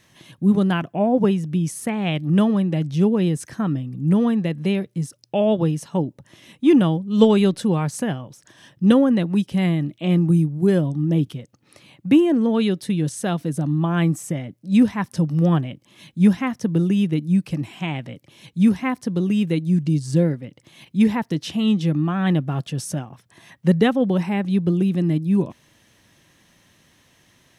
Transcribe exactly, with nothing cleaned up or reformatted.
We will not always be sad, knowing that joy is coming, knowing that there is always hope, you know, loyal to ourselves, knowing that we can and we will make it. Being loyal to yourself is a mindset. You have to want it. You have to believe that you can have it. You have to believe that you deserve it. You have to change your mind about yourself. The devil will have you believing that you are